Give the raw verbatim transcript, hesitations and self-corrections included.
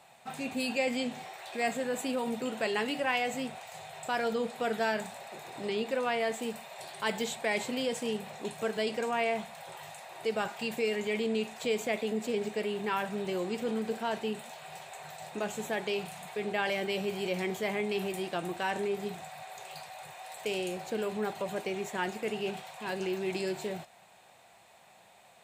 बाकी ठीक है जी। वैसे तो असी होम टूर पहला भी कराया सी पर उदों उपर दा नहीं करवाया सी। अज स्पैशली असी उपर दा ही करवाया ते बाकी फिर जिहड़ी नीचे सैटिंग चेंज करी नाल हुंदे वो भी तुहानूं दिखाती। बस साडे पिंड वालियां दे इहो जी रहन सहन ने, इहो जी काम कार ने जी। तो चलो हुण आपां फतेह दी सांझ करिए अगली वीडियो च।